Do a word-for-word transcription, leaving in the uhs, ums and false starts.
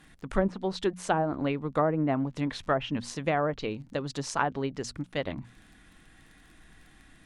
The principal stood silently, regarding them with an expression of severity that was decidedly discomfiting.